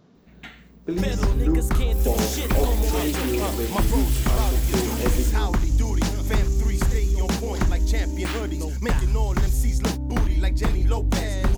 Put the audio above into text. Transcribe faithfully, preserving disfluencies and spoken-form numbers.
Please look for howdy doody, fam three stay on point like champion hoodies, making all M Cs look booty like Jenny Lopez.